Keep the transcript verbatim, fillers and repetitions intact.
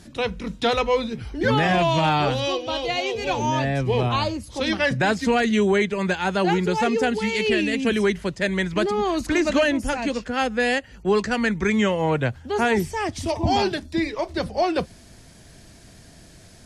try to tell about it. No, never. Oh, but they're even hot. So you guys That's why you wait on the other That's window. Sometimes you, you can actually wait for ten minutes. But no, please go and park such. your car there. We'll come and bring your order. Those Hi. are such. So all the things, of the all the